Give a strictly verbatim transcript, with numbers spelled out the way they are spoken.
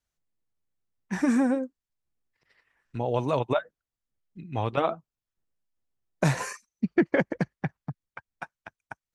ما والله والله. ما هو ده.